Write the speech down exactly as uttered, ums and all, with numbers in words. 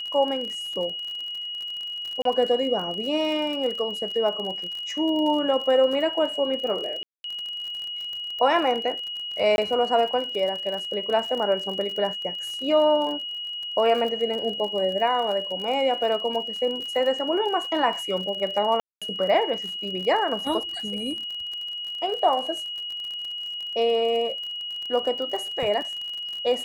comenzó, como que todo iba bien, el concepto iba como que chulo, pero mira cuál fue mi problema. Obviamente, eh, eso lo sabe cualquiera, que las películas de Marvel son películas de acción, obviamente tienen un poco de drama, de comedia, pero como que se, se desenvuelven más en la acción, porque estamos hablando de superhéroes y villanos. Okay. Cosas así. Entonces, eh, lo que tú te esperas es